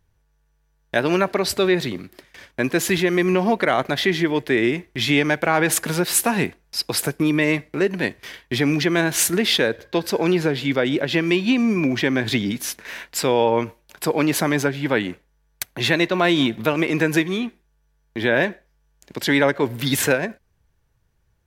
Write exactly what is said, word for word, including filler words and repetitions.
Já tomu naprosto věřím. Vemte si, že my mnohokrát naše životy žijeme právě skrze vztahy s ostatními lidmi. Že můžeme slyšet to, co oni zažívají a že my jim můžeme říct, co, co oni sami zažívají. Ženy to mají velmi intenzivní, že? Potřebují daleko více.